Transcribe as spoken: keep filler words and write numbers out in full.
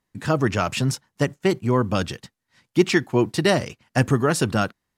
Coverage options that fit your budget. Get your quote today at Progressive dot com.